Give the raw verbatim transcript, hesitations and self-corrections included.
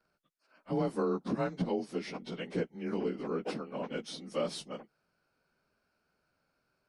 However, prime television didn't get nearly the return on its investment.